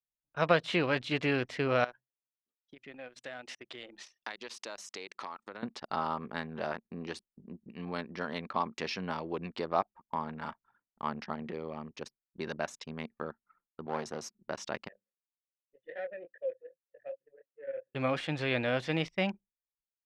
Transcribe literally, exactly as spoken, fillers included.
How about you? What'd you do to uh, keep your nose down to the games? I just uh, stayed confident um, and, uh, and just went in competition. Uh, wouldn't give up on uh, on trying to um, just be the best teammate for the boys as best I can. Did you have any coaches to help you with your emotions or your nerves or anything?